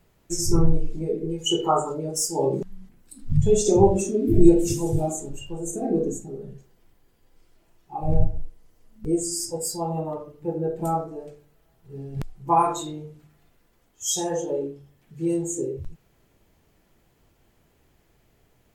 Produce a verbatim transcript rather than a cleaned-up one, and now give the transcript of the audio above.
na nich nie, nie przekaza, nie odsłoni. Częściowo byśmy mieli jakiś obraz na przykład ze Starego Testamentu, ale Jezus odsłania nam pewne prawdy bardziej, szerzej, więcej.